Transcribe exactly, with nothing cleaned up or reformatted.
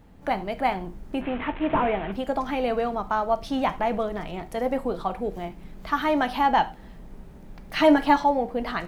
แกร่งไม่แกร่งจริงๆถ้าพี่จะเอาอย่างนั้นพี่ก็ต้องให้เลเวลมาป้าว่าพี่อยากได้เบอร์ไหนอ่ะจะได้ไปคุยกับเขาถูกไงถ้าให้มาแค่แบบให้มาแค่ข้อมูลพื้นฐาน